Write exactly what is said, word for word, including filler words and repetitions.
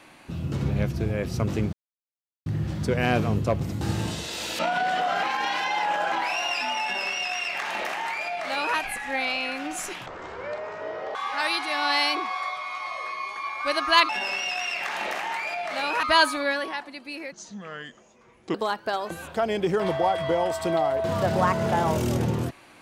They have to have something to add on top of it. Hello, Hot Springs. How are you doing? We're the Black... Hello, Bells. We're really happy to be here tonight. The Black Bells. Kind of into hearing the Black Bells tonight. The Black Bells.